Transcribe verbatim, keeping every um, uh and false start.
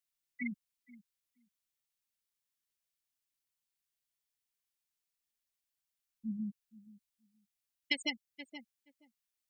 Ujú. Sí, sí, sí, sí, sí, sí.